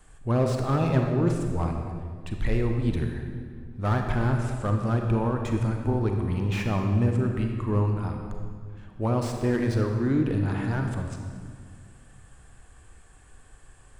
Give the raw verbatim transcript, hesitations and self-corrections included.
Whilst I am worth one to pay a weeder, thy path from thy door to thy bowling green shall never be grown up, whilst there is a rood and a half of